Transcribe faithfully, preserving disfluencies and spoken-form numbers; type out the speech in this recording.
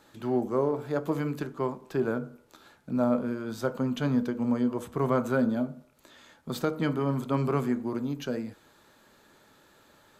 długo. Ja powiem tylko tyle na zakończenie tego mojego wprowadzenia. Ostatnio byłem w Dąbrowie Górniczej.